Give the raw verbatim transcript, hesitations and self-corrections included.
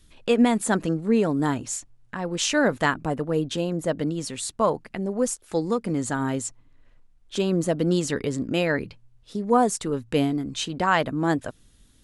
It meant something real nice. I was sure of that by the way James Ebenezer spoke and the wistful look in his eyes. James Ebenezer isn't married. He was to have been, and she died a month ago.